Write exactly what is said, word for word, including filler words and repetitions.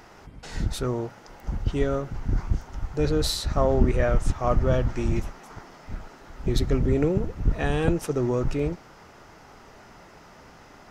So here, this is how we have hardwired the Musicalbeano, and for the working,